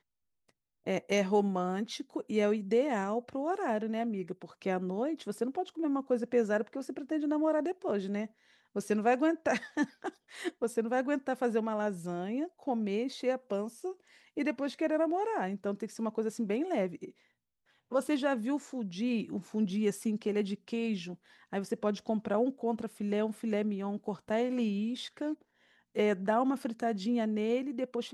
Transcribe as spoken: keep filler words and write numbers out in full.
É, é romântico e é o ideal pro horário, né, amiga? Porque à noite você não pode comer uma coisa pesada porque você pretende namorar depois, né? Você não vai aguentar, você não vai aguentar fazer uma lasanha, comer, encher a pança e depois querer namorar. Então tem que ser uma coisa assim bem leve. Você já viu o fundi, um fundi assim que ele é de queijo? Aí você pode comprar um contrafilé, um filé mignon, cortar ele em isca, é, dar uma fritadinha nele, depois